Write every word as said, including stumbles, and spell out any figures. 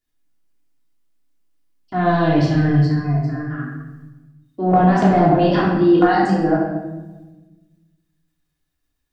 ใช่ใช่ใช่ใช่ค่ะตัวนักแสดงคนนี้ทำดีมากจริงๆเนอะ